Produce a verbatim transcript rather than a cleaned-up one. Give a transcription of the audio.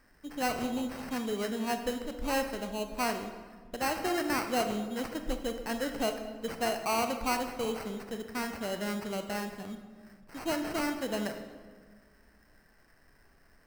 Throughout evening's assembly would have been prepared for the whole party, but as they were not ready, Mister Pickwick undertook, despite all the protestations to the contrary of Angelo Bantam, to send Sam for them at